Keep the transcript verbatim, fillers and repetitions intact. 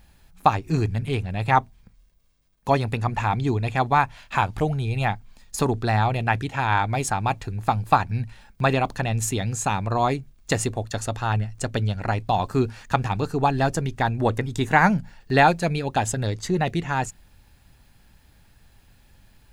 ฝ่ายอื่นนั่นเองนะครับก็ยังเป็นคำถามอยู่นะครับว่าหากพรุ่งนี้เนี่ยสรุปแล้วเนี่ยนายพิธาไม่สามารถถึงฝั่งฝันไม่ได้รับคะแนนเสียงสามร้อยเจ็ดสิบหกจากสภาเนี่ยจะเป็นอย่างไรต่อคือคำถามก็คือว่าแล้วจะมีการโหวตกันอีกกี่ครั้งแล้วจะมีโอกาสเสนอชื่อนายพิธา